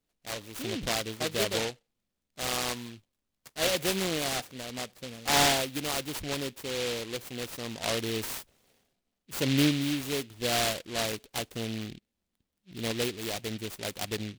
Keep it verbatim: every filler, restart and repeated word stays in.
I was just going to Prodigy Devil. Um, I, I genuinely asked him that. I'm not saying that. Uh, you know, I just wanted to listen to some artists, some new music that, like, I can, you know, lately I've been just, like, I've been